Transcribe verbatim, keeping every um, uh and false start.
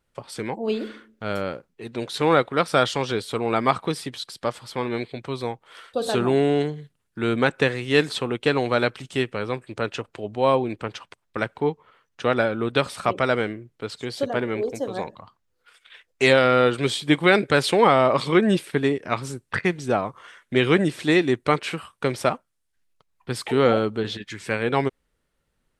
forcément. Oui, Euh, et donc, selon la couleur, ça a changé. Selon la marque aussi, parce que c'est pas forcément le même composant. totalement. Selon le matériel sur lequel on va l'appliquer. Par exemple, une peinture pour bois ou une peinture pour placo. Tu vois, la- l'odeur sera pas Oui, la même parce que c'est pas les totalement. mêmes Oui, c'est composants vrai. encore. Et euh, je me suis découvert une passion à renifler. Alors, c'est très bizarre, hein, mais renifler les peintures comme ça. Parce que D'accord. euh, bah, j'ai dû faire énormément.